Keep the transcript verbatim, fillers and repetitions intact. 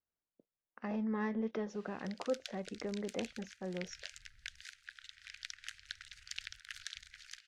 Einmal litt er sogar an kurzzeitigem Gedächtnisverlust.